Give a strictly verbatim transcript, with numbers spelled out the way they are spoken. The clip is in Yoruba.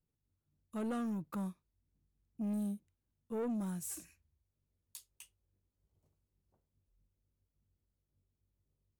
Ọlọ́run kan ni ó máa sìn.